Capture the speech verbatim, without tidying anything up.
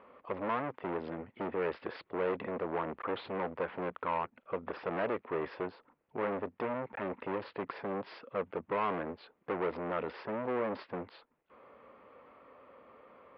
of monotheism, either as displayed in the one personal definite God of the Semitic races, or in the dim pantheistic sense of the Brahmins, there was not a single instance